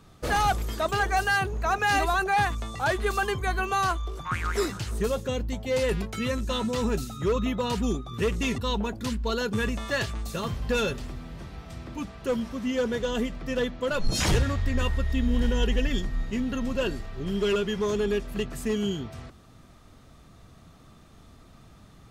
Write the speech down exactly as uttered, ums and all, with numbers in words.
கமலக்கண்ணன் காமே வாங்க ஐடி மன்னிப்பு கேட்கணுமா? சிவகார்த்திகேயன், பிரியங்கா மோகன், யோகி பாபு, ரெட்டிகா மற்றும் பலர் நடித்த டாக்டர் புத்தம் புதிய மெகா ஹிட் திரைப்படம் இருநூத்தி நாற்பத்தி மூணு நாடுகளில் இன்று முதல் உங்கள் அபிமான நெட்ஃபிளிக்ஸில்.